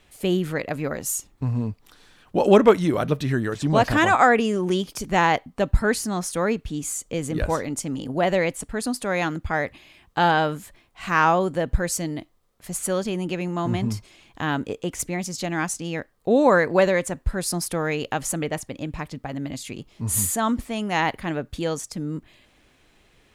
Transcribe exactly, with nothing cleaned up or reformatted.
favorite of yours? Mm-hmm. What What about you? I'd love to hear yours. You well, I kind of already leaked that the personal story piece is important yes. to me, whether it's a personal story on the part of how the person facilitating the giving moment mm-hmm. um, experiences generosity, or, or whether it's a personal story of somebody that's been impacted by the ministry. Mm-hmm. Something that kind of appeals to